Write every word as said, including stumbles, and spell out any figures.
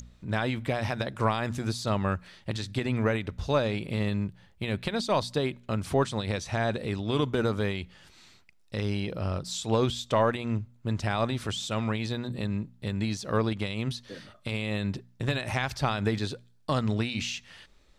now you've got had that grind through the summer and just getting ready to play. In you know, Kennesaw State unfortunately has had a little bit of a a uh, slow starting mentality for some reason in in these early games, yeah. and and then at halftime they just unleash.